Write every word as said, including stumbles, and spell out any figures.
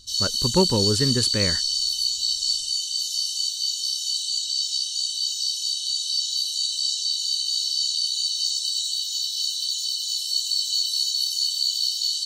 but Popopo was in despair.